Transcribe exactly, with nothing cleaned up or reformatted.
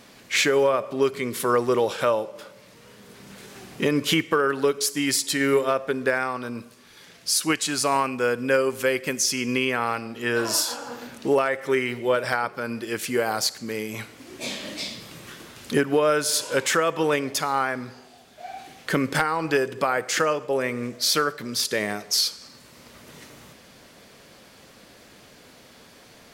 show up looking for a little help. Innkeeper looks these two up and down and switches on the no vacancy neon is likely what happened if you ask me. It was a troubling time, compounded by troubling circumstance.